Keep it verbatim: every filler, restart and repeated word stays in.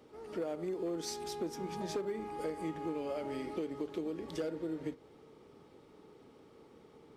আমি ওর স্পেসিফিকেশন হিসেবেই ইটগুলো আমি তৈরি করতে বলি, যার উপরে